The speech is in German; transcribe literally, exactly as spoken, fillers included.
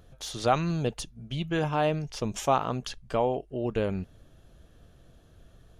Zusammen mit Biebelheim zum Pfarramt Gau-Odem.